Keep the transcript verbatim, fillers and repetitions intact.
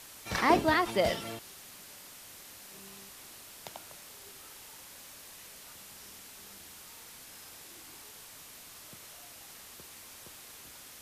Eyeglasses.